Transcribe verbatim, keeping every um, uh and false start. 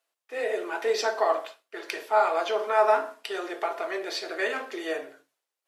Té el mateix acord pel que fa a la jornada que el Departament de Servei al Client.